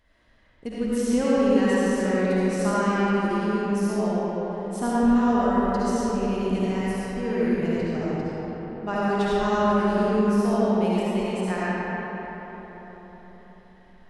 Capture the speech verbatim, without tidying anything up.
It would still be necessary to assign to the human soul some power participating in that superior intellect, by which power the human soul makes things happen.